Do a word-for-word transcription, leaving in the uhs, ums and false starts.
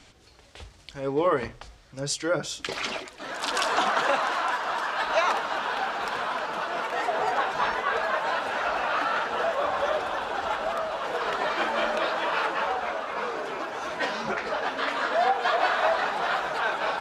Hey, Lori, nice dress.